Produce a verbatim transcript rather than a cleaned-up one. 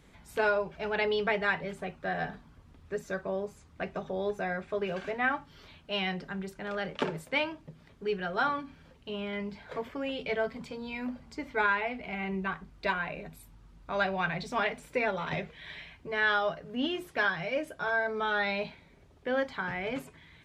So, and what I mean by that is like the the circles, like the holes are fully open now, and I'm just gonna let it do its thing, leave it alone, and hopefully it'll continue to thrive and not die. That's all I want. I just want it to stay alive. Now these guys are my Billieti's.